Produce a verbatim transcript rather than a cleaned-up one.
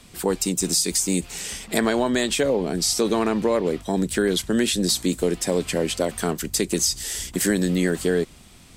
fourteenth to the sixteenth. And my one-man show, I'm still going on Broadway. Paul Mercurio's Permission to Speak. Go to telecharge dot com for tickets if you're in the New York area.